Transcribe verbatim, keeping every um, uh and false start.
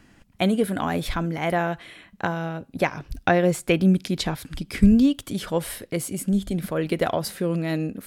Einige von euch haben leider äh, ja, eure Steady-Mitgliedschaften gekündigt. Ich hoffe, es ist nicht infolge der Ausführungen